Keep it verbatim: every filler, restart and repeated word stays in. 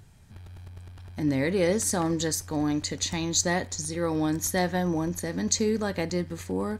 And there it is. So I'm just going to change that to zero one seven one seven two like I did before.